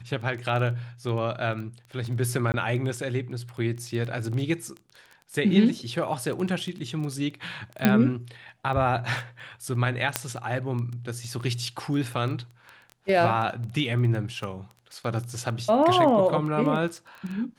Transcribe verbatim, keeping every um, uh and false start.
Ich habe halt gerade so ähm, vielleicht ein bisschen mein eigenes Erlebnis projiziert. Also mir geht's sehr mhm. ähnlich. Ich höre auch sehr unterschiedliche Musik. Ähm, mhm. Aber so mein erstes Album, das ich so richtig cool fand, ja. war The Eminem Show. Das war das, das habe ich oh, geschenkt bekommen okay. damals. Mhm.